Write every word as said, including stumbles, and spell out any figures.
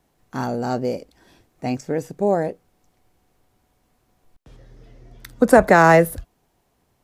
I love it. Thanks for the support. What's up, guys?